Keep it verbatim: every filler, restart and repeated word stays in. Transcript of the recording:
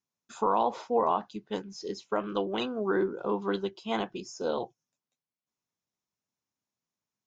for all four occupants is from the wing root over the canopy sill.